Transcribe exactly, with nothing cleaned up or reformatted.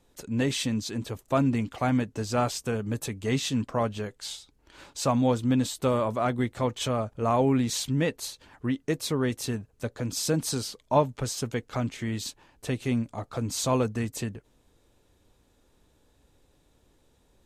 nations into funding climate disaster mitigation projects. Samoa's Minister of Agriculture, Laoli Smith, reiterated the consensus of Pacific countries taking a consolidated